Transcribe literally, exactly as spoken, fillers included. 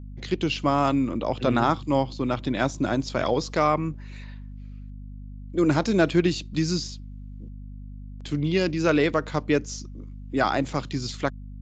kritisch waren und auch danach mhm. noch, so nach den ersten ein, zwei Ausgaben. Nun hatte natürlich dieses Turnier, dieser Laver Cup jetzt ja einfach dieses Flak